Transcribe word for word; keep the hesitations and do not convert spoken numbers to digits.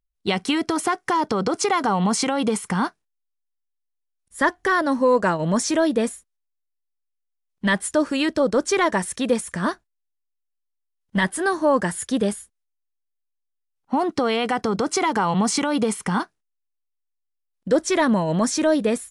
野球とサッカーとどちらが面白いですか？サッカーの方が面白いです。夏と冬とどちらが好きですか？夏の方が好きです。本と映画とどちらが面白いですか？どちらも面白いです。